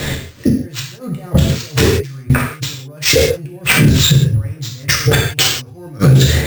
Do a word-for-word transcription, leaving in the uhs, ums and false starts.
There's no doubt that cell surgery creates a rush of endorphins, the brain's natural hormones,